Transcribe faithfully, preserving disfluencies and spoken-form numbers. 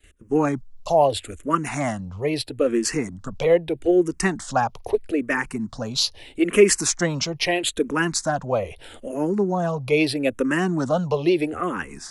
The boy paused with one hand raised above his head, prepared to pull the tent flap quickly back in place in case the stranger chanced to glance that way, all the while gazing at the man with unbelieving eyes.